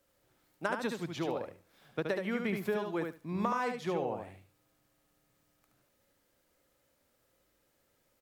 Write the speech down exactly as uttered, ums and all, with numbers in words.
Not just with joy, but that you would be filled with my joy.